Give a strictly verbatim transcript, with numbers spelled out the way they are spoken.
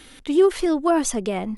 Do you feel worse again?